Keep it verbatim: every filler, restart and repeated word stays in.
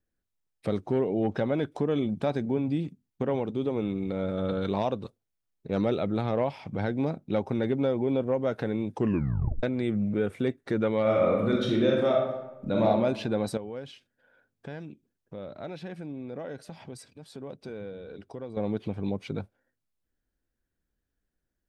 فالكرة، وكمان الكرة اللي بتاعت الجون دي كرة مردودة من آه، العارضة. يامال قبلها راح بهجمة، لو كنا جبنا الجون الرابع كان كله اني بفليك ده ما فضلش يدافع، ده ما عملش، ده ما سواش. فاهم؟ فانا شايف ان رأيك صح، بس في نفس الوقت آه، الكرة ظلمتنا في الماتش ده.